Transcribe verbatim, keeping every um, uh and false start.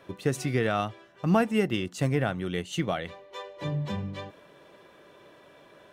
ကိုဖျက်ဆီးခဲ့တာအမိုက်တရက်တွေခြံခဲ့တာမျိုးလည်းရှိပါတယ်